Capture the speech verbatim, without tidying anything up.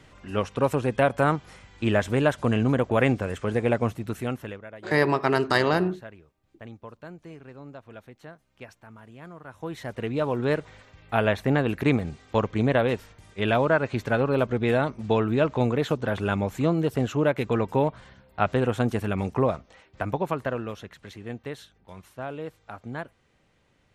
los trozos de tarta y las velas con el número cuarenta, después de que la Constitución celebrara ya... Kayak makanan Thailand. Tan importante y redonda fue la fecha que hasta Mariano Rajoy se atrevió a volver a la escena del crimen, por primera vez. El ahora registrador de la propiedad volvió al Congreso tras la moción de censura que colocó a Pedro Sánchez en la Moncloa. Tampoco faltaron los expresidentes González, Aznar